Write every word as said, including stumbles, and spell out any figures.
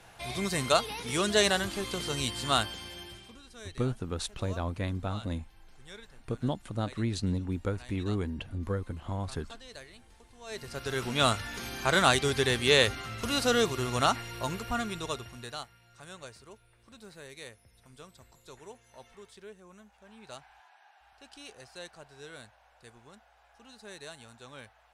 우등생과 위원장이라는 캐릭터성이 있지만 both of us played our game badly, but not for that reason did we both be ruined and broken-hearted. 코토와의 대사들을 보면 다른 아이돌들에 비해 프로듀서를 부르거나 언급하는 빈도가 높은 데다 가면 갈수록 프로듀서에게 점점 적극적으로 어프로치를 해오는 편입니다. 특히 에스알 카드들은 대부분 프로듀서에 대한 연정을